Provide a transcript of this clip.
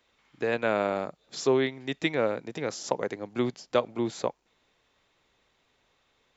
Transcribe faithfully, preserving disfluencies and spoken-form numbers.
Then uh sewing knitting a knitting a sock, I think a blue dark blue sock.